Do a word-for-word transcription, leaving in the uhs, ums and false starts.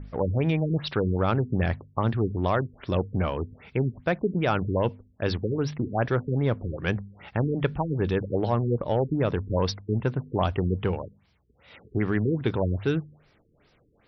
that were hanging on a string around his neck onto his large sloped nose, inspected the envelope as well as the address on the apartment, and then deposited along with all the other posts into the slot in the door. He removed the glasses,